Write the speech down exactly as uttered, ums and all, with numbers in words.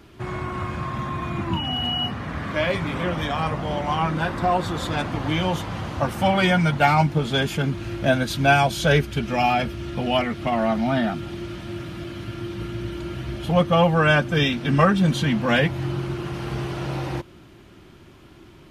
Okay, you hear the audible alarm. That tells us that the wheels are fully in the down position and it's now safe to drive the water car on land. Let's look over at the emergency brake.